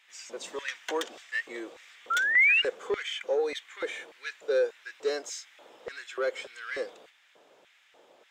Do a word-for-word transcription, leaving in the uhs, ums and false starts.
That's really important that you, if you're going to push, always push with the, the dents in the direction they're in.